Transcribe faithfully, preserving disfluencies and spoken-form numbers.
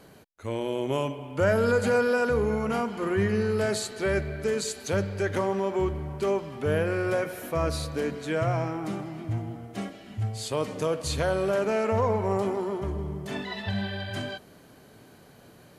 Come bella c'è la luna, brilla strette, strette come butto belle fasteggiare. Sotto celle di Roma